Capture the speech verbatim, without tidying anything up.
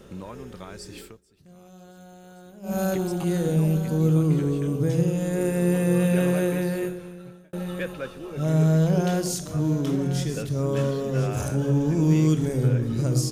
neununddreißig, vierzig Grad. Gibt es auch in Kirche. Werd gleich ruhig.